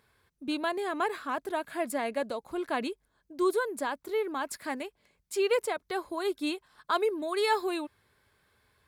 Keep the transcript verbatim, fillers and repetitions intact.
বিমানে আমার হাত রাখার জায়গা দখলকারী দুজন যাত্রীর মাঝখানে চিঁড়েচ্যাপ্টা হয়ে গিয়ে আমি মরিয়া হয়ে উঠেছিলাম।